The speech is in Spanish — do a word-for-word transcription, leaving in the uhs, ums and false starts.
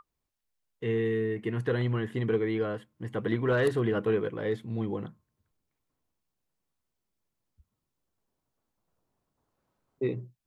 eh, que no esté ahora mismo en el cine, pero que digas, esta película es obligatorio verla, es muy buena. Sí.